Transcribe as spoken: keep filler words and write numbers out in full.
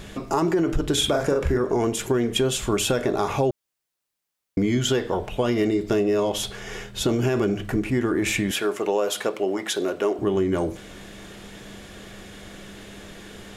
I'm going to put this back up here on screen just for a second. I hope music or play anything else. So I'm having computer issues here for the last couple of weeks and I don't really know